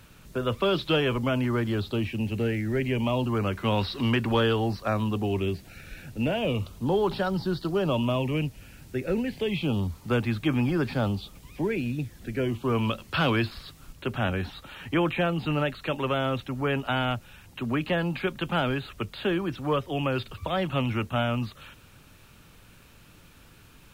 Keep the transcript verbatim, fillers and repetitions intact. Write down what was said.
For the first day of a brand new radio station today, Radio Maldwyn across mid-Wales and the borders. Now, more chances to win on Maldwyn. The only station that is giving you the chance free to go from Powys to Paris. Your chance in the next couple of hours to win our weekend trip to Paris for two. It's worth almost five hundred pounds.